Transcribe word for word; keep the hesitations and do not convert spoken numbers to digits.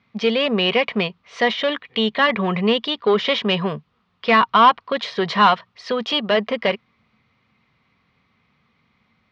जिले मेरठ में सशुल्क टीका ढूँढने की कोशिश में हूँ। क्या आप कुछ सुझाव सूचीबद्ध कर